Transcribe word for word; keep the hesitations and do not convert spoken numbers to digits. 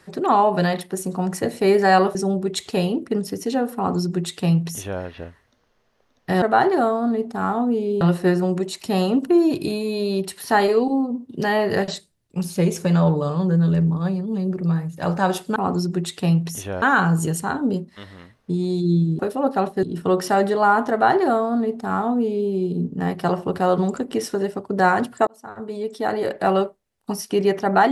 muito nova, né? Tipo assim, como que você fez? Aí ela fez um bootcamp, não sei se você já ouviu falar dos bootcamps. Já, já. É, trabalhando e tal, e ela fez um bootcamp e, tipo, saiu, né? Acho, não sei se foi na Holanda, na Alemanha, não lembro mais. Ela tava, tipo, na aula dos bootcamps Já. na Ásia, sabe? Uhum. E foi falou que ela fez, e falou que saiu de lá trabalhando e tal, e, né, que ela falou que ela nunca quis fazer faculdade porque ela sabia que ela, ia- ela conseguiria trabalhar.